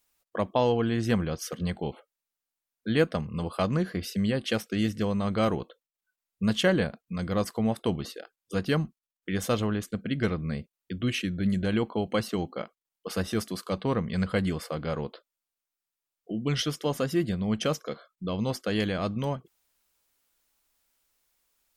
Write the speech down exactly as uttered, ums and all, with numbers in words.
пропалывали землю от сорняков. Летом, на выходных, их семья часто ездила на огород. Вначале на городском автобусе, затем пересаживались на пригородный, идущий до недалекого поселка, по соседству с которым и находился огород. У большинства соседей на участках давно стояли одно